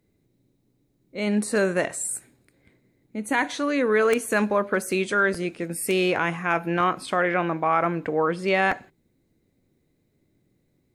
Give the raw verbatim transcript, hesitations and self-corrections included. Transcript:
into this. It's actually a really simpler procedure. As you can see, I have not started on the bottom doors yet.